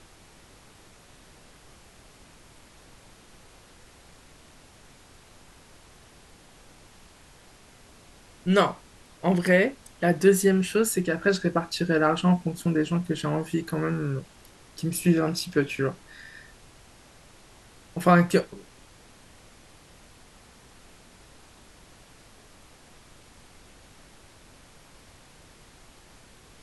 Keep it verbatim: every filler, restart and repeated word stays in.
Non. En vrai, la deuxième chose, c'est qu'après, je répartirai l'argent en fonction des gens que j'ai envie quand même qui me suivent un petit peu, tu vois. Enfin, que...